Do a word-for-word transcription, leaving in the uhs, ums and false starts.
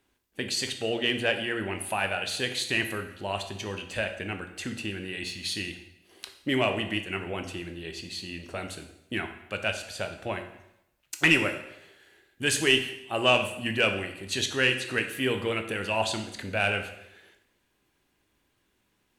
I think, six bowl games that year. We won five out of six. Stanford lost to Georgia Tech, the number two team in the A C C. Meanwhile, we beat the number one team in the A C C in Clemson. You know, but that's beside the point. Anyway, this week, I love U W week. It's just great. It's a great feel. Going up there is awesome. It's combative.